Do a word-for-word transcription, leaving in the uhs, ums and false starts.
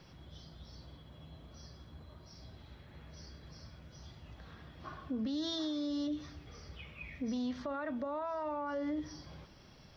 B. B for ball.